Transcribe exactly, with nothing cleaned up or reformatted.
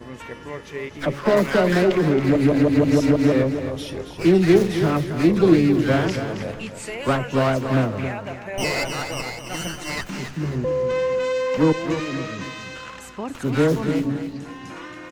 Across our neighborhood, in this house, we believe that Black Lives Matter. Diversity